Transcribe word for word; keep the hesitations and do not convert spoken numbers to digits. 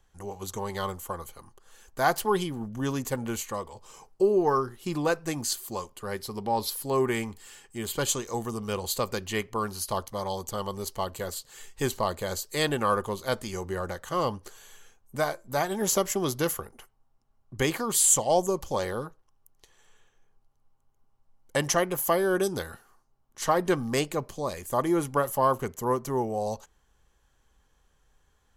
to what was going on in front of him. That's where he really tended to struggle. Or he let things float, right? So the ball's floating, you know, especially over the middle, stuff that Jake Burns has talked about all the time on this podcast, his podcast, and in articles at the O B R dot com. That, that interception was different. Baker saw the player and tried to fire it in there. Tried to make a play. Thought he was Brett Favre, could throw it through a wall.